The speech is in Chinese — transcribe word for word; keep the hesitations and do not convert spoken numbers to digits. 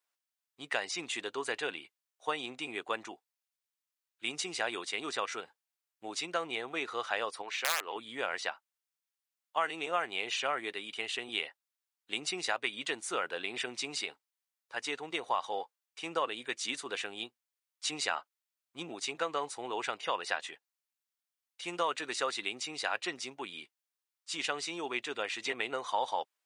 你感兴趣的都在这里，欢迎订阅关注。林青霞有钱又孝顺，母亲当年为何还要从十二楼一跃而下？二零零二年十二月的一天深夜，林青霞被一阵刺耳的铃声惊醒。她接通电话后，听到了一个急促的声音：青霞，你母亲刚刚从楼上跳了下去。听到这个消息，林青霞震惊不已，既伤心又为这段时间没能好好